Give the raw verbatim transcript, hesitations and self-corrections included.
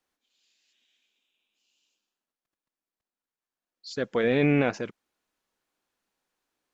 Se pueden hacer